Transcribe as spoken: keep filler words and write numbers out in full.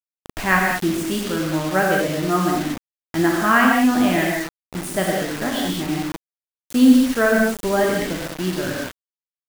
path became steeper and more rugged in a moment, and the high annual air, instead of refreshing him, seemed to throw his blood into a fever.